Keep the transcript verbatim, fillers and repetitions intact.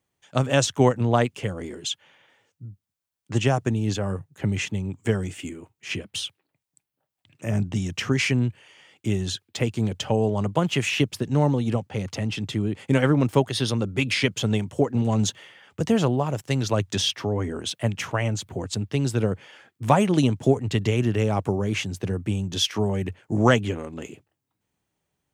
of escort and light carriers. The Japanese are commissioning very few ships. And the attrition is taking a toll on a bunch of ships that normally you don't pay attention to. You know, everyone focuses on the big ships and the important ones, but there's a lot of things like destroyers and transports and things that are vitally important to day-to-day operations that are being destroyed regularly.